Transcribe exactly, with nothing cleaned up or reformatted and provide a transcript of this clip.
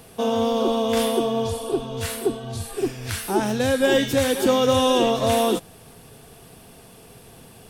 اهل بیت تو رو